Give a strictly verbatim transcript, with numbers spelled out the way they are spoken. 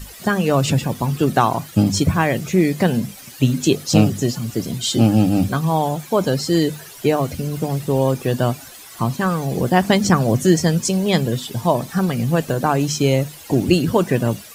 这样也有小小帮助到其他人去更理解心理咨商这件事。嗯嗯嗯。然后或者是也有听众说，觉得好像我在分享我自身经验的时候，他们也会得到一些鼓励，或觉得